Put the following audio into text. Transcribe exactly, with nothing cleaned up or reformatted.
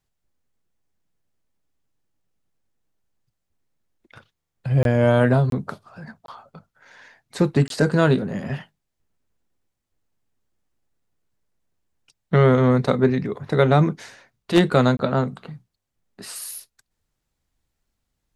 へえ、ラムか。ちょっと行きたくなるよね。うんうん、食べれるよ。だからラム、っていうかなんかなんだっけ。す